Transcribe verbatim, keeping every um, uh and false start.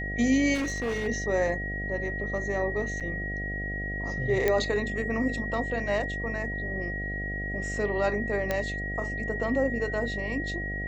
Isso, isso, é. Daria pra fazer algo assim. Ah, porque Sim. eu acho que a gente vive num ritmo tão frenético, né? Com, com celular e internet que facilita tanto a vida da gente.